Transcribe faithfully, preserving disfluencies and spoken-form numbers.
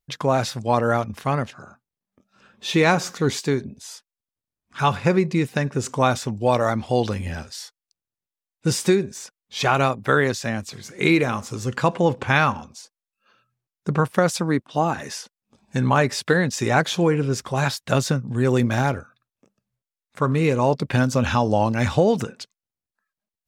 glass of water out in front of her. She asks her students, "How heavy do you think this glass of water I'm holding is?" The students shout out various answers, eight ounces, a couple of pounds. The professor replies, "In my experience, the actual weight of this glass doesn't really matter. For me, it all depends on how long I hold it."